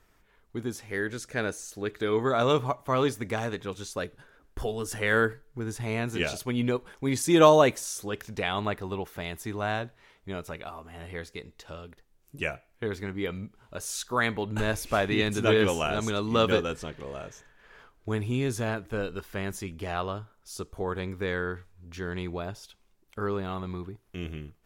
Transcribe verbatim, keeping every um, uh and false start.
with his hair just kind of slicked over. I love Farley's the guy that will just like pull his hair with his hands. It's yeah. just when you know when you see it all like slicked down like a little fancy lad, you know, it's like, oh man, that hair's getting tugged. Yeah, hair's gonna be a, a scrambled mess by the end of this. Gonna last. I'm gonna love you know it. That's not gonna last. When he is at the the fancy gala supporting their journey west early on in the movie, mm-hmm.